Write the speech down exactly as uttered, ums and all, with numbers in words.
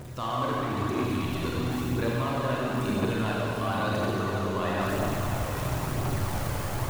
ബ്രഹ്മാവതാരം ഇന്ദ്രനാഥം ആരാധിക്കപ്പെടുന്നതുമായ